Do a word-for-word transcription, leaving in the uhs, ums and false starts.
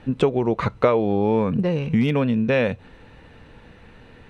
쪽으로 가까운 네. 유인원인데